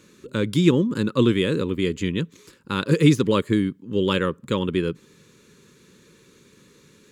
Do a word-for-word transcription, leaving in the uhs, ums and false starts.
uh, Guillaume and Olivier, Olivier Junior Uh, he's the bloke who will later go on to be the